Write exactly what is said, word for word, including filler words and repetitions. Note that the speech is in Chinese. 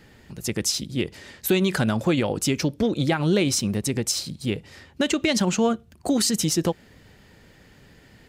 的这个企业，所以你可能会有接触不一样类型的这个企业，那就变成说故事其实都